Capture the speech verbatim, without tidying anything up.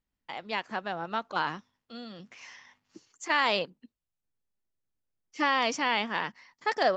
แอมอยากทำแบบนั้นมากกว่าอืมใช่ ใช่ใช่ค่ะถ้าเกิด